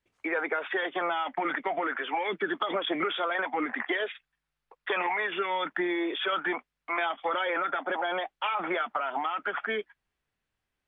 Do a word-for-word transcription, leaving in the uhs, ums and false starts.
η διαδικασία έχει ένα πολιτικό πολιτισμό και ότι υπάρχουν συγκρούσεις αλλά είναι πολιτικές. Και νομίζω ότι σε ό,τι με αφορά η ενότητα πρέπει να είναι αδιαπραγμάτευτη